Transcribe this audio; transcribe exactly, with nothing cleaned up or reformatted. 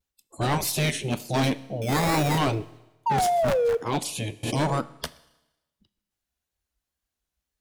Ground station to flight one oh one. Altitude, over.